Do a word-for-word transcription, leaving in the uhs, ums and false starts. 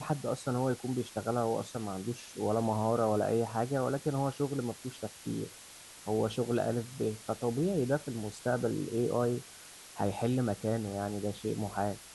حد اصلا هو يكون بيشتغلها، هو اصلا ما عندوش ولا مهارة ولا اي حاجة، ولكن هو شغل ما فيهوش تفكير، هو شغل ألف ب. فطبيعي ده في المستقبل ال إيه آي هيحل مكانه، يعني ده شيء محال.